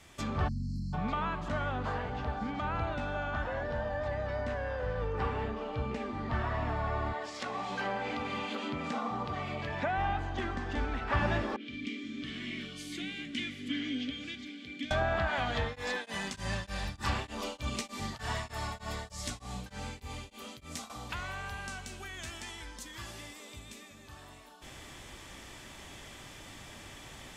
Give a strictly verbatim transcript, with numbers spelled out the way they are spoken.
My trust, my love. I will give my heart so away. Cause you can have it. So if you want it, girl, yeah. I will give my heart so I'm willing to give.